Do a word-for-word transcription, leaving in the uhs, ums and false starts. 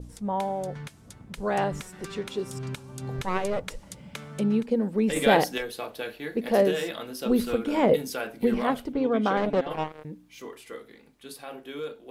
small breaths, that you're just quiet, and you can reset. Hey guys, there's SoftTech here, because and today on this episode we forget. Inside the Gear we have to be we'll reminded on short stroking, just how to do it.